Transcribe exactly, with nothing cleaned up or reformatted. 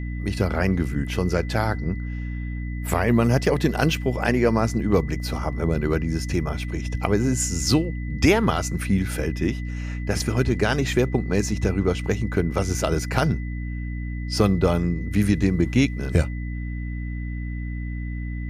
mich da reingewühlt, schon seit Tagen, weil man hat ja auch den Anspruch, einigermaßen Überblick zu haben, wenn man über dieses Thema spricht. Aber es ist so dermaßen vielfältig, dass wir heute gar nicht schwerpunktmäßig darüber sprechen können, was es alles kann, sondern wie wir dem begegnen. Ja.